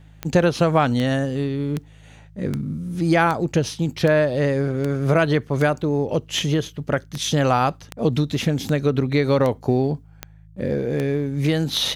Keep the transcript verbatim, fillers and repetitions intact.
zainteresowanie. Ja uczestniczę w Radzie Powiatu od trzydziestu praktycznie lat, od dwa tysiące drugiego roku, więc